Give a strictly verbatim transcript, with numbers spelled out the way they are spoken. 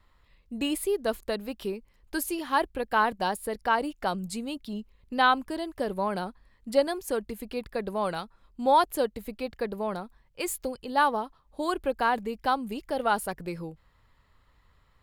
DC ਦਫ਼ਤਰ ਵਿਖੇ ਤੁਸੀਂ ਹਰ ਪ੍ਰਕਾਰ ਦਾ ਸਰਕਾਰੀ ਕੰਮ ਜਿਵੇਂ ਕੀ ਨਾਮਕਰਨ ਕਰਵਾਉਣਾ, ਜਨਮ ਸਰਟੀਫ਼ਿਕੇਟ ਕਢਵਾਉਣਾ, ਮੌਤ ਸਰਟੀਫ਼ਿਕੇਟ ਕਢਵਾਉਣਾ ਇਸ ਤੋਂ ਇਲਾਵਾ ਹੋਰ ਪ੍ਰਕਾਰ ਦੇ ਕੰਮ ਵੀ ਕਰਵਾ ਸਕਦੇ ਹੋ।